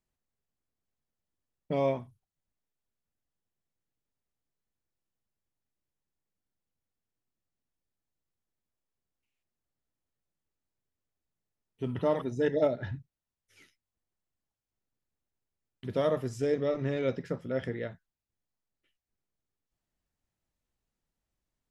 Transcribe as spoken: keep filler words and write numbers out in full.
اه. طب بتعرف ازاي بقى؟ بتعرف ازاي بقى ان هي اللي هتكسب في الاخر يعني؟